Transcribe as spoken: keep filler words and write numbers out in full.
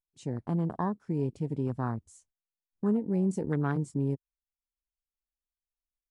and in all creativity of arts. When it rains, it reminds me of